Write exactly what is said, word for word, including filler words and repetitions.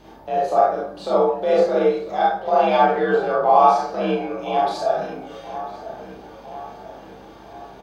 And it's like, the, so basically playing out of here is their boss clean amp setting.